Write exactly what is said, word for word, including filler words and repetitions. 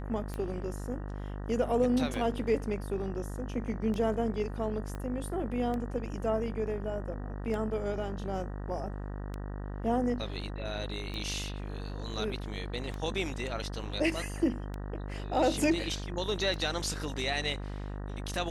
okumak zorundasın. Ya da alanını Tabii. takip etmek zorundasın. Çünkü güncelden geri kalmak istemiyorsun ama bir yanda tabii idari görevler de var. Bir yanda öğrenciler var. Yani Tabii idari iş onlar Evet. bitmiyor. Benim hobimdi araştırma yapmak. Şimdi artık işim olunca canım sıkıldı. Yani kitap